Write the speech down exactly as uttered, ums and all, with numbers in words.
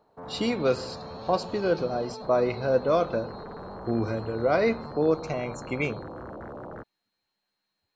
She was hospitalized by her daughter, who had arrived for Thanksgiving.